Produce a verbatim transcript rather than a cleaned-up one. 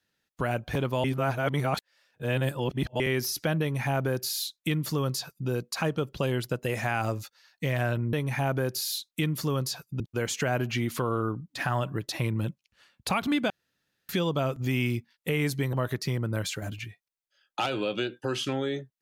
Brad Pitt of all that. And it will be spending habits influence the type of players that they have, and spending habits influence their strategy for talent retainment. Talk to me about how you feel about the A's being a market team and their strategy. I love it personally.